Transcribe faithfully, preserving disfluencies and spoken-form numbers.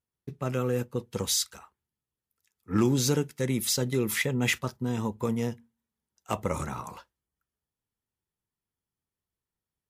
Vypadal jako troska. Lůzr, který vsadil vše na špatného koně a prohrál.